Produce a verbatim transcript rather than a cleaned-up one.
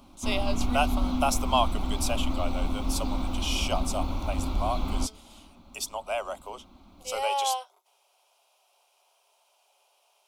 So yeah, it's really that, fun. That's the mark of a good session guy, though, that someone that just shuts up and plays the part, because it's not their record. So yeah. they just